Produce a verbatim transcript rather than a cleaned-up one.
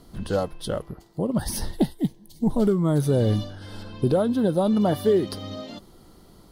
Jump, jump. What am I saying? What am I saying? The dungeon is under my feet.